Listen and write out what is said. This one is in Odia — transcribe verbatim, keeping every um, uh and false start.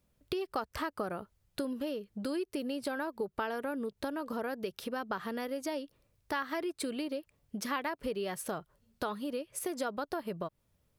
ଗୋଟିଏ କଥା କର, ତୁମ୍ଭେ ଦୁଇ ତିନି ଜଣ ଗୋପାଳର ନୂତନ ଘର ଦେଖିବା ବାହାନାରେ ଯାଇ ତାହାରି ଚୁଲିରେ ଝାଡ଼ା ଫେରିଆସ, ତହିଁରେ ସେ ଜବତ ହେବ।